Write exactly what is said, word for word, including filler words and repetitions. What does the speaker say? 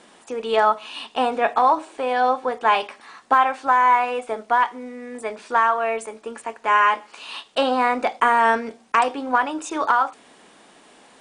studio, and they're all filled with like butterflies and buttons and flowers and things like that. And um, I've been wanting to also